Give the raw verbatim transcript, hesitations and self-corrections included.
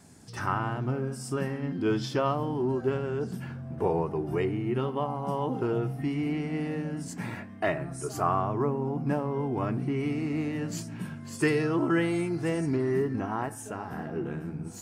Timer's slender shoulders bore the weight of all her fears, and the sorrow no one hears still rings in midnight silence.